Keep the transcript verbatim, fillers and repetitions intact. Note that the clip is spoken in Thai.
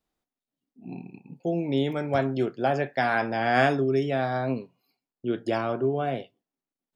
อืม พรุ่งนี้มันวันหยุดราชการนะ รู้หรือยัง? หยุดยาวด้วย